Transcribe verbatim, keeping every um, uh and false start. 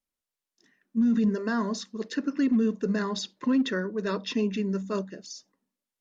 Moving the mouse will typically move the mouse pointer without changing the focus.